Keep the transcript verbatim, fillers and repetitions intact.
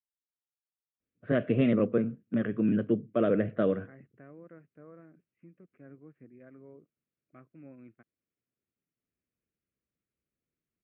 O sea, ¿qué género, pues, me recomiendas tú para verla a esta hora? A esta hora, a esta hora, siento que algo sería algo más como infantil.